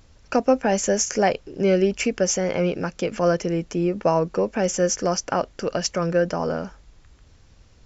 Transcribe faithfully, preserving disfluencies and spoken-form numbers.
copper prices slide nearly three percent amid market volatility while gold prices lost out to A stronger dollar